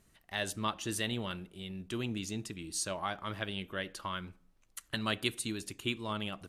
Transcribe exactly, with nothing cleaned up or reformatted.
as much as anyone in doing these interviews. So I, I'm having a great time. And my gift to you is to keep lining up the